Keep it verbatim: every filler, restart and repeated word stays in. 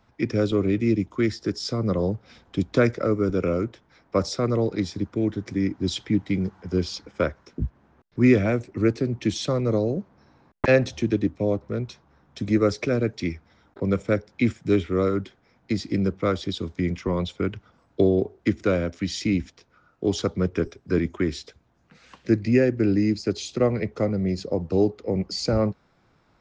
it has already requested SANRAL to take over the road, but SANRAL is reportedly disputing this fact. We have written to SANRAL and to the department to give us clarity on the fact if this road is in the process of being transferred or if they have received or submitted the request. The D A believes that strong economies are built on sound